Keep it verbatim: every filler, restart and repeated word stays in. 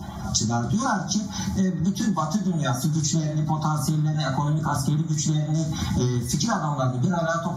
Diyorlar ki e, bütün Batı dünyası güçlerini, potansiyellerini, ekonomik askeri güçlerini, e, fikir adamlarını bir araya